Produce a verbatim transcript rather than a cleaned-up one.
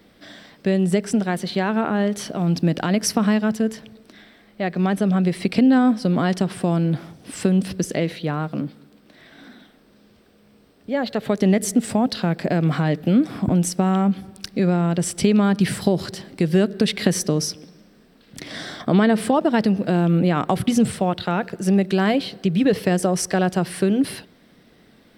Bin sechsunddreißig Jahre alt und mit Alex verheiratet. Ja, gemeinsam haben wir vier Kinder, so im Alter von fünf bis elf Jahren. Ja, ich darf heute den letzten Vortrag ähm, halten, und zwar über das Thema die Frucht, gewirkt durch Christus. In meiner Vorbereitung ähm, ja, auf diesen Vortrag sind mir gleich die Bibelverse aus Galater fünf